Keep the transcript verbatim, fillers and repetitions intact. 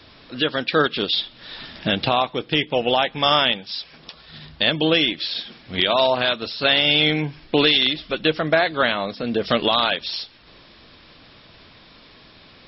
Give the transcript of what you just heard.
different churches and talk with people of like minds and beliefs. We all have the same beliefs, but different backgrounds and different lives.